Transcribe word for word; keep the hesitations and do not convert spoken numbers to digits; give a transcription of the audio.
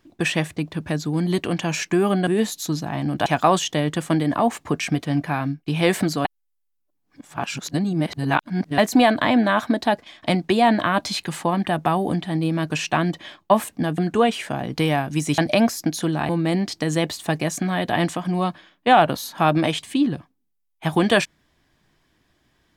beschäftigte Person litt unter störender nervös zu sein und herausstellte, von den Aufputschmitteln kam, die helfen sollten. Als mir an einem Nachmittag ein bärenartig geformter Bauunternehmer gestand, oft nach einem Durchfall, der, wie sich an Ängsten zu leiden, Moment der Selbstvergessenheit einfach nur, ja, das haben echt viele, herunter